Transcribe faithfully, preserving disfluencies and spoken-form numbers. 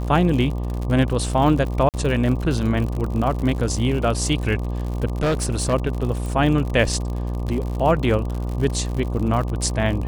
Finally, when it was found that torture and imprisonment would not make us yield our secret, the Turks resorted to the final test, the ordeal which we could not withstand.